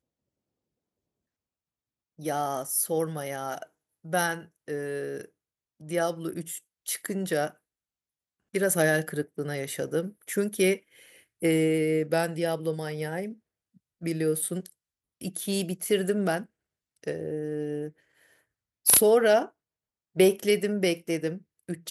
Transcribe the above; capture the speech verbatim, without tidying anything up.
Ya sorma ya. Ben, eee, Diablo üç çıkınca biraz hayal kırıklığına yaşadım. Çünkü, eee, ben Diablo manyağıyım biliyorsun. ikiyi bitirdim ben. Eee, sonra bekledim, bekledim. üç